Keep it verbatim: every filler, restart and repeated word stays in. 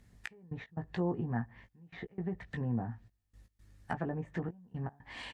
כן, נשמתו עמה, נשאבת פנימה. אבל המסתובבים עמה